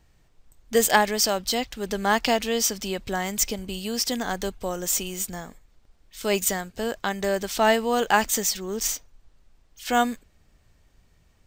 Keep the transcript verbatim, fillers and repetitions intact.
This address object with the M A C address of the appliance can be used in other policies now. For example, under the firewall access rules, from